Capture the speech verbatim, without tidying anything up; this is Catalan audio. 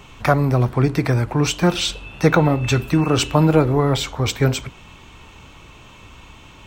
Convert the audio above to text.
El camp de la política de clústers té com a objectiu respondre a dues qüestions.